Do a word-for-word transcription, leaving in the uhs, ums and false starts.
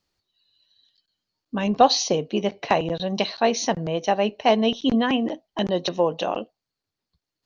Mae'n bosib bydd y ceir yn dechrau symud ar ei pen ei hunain yn y dyfodol.